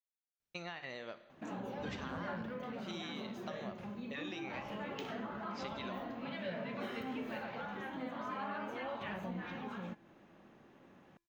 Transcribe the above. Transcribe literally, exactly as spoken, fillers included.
ง่ายๆเลยแบบดูช้างพี่ต้องแบบเอลลิงไงเชกิโล